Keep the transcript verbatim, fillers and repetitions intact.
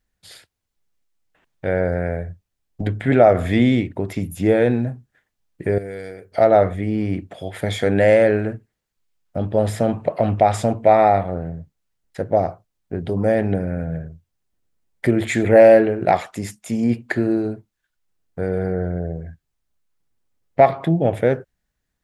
euh, depuis la vie quotidienne euh, à la vie professionnelle, en pensant, en passant par, euh, je sais pas, le domaine euh, culturel, l'artistique, euh, partout en fait.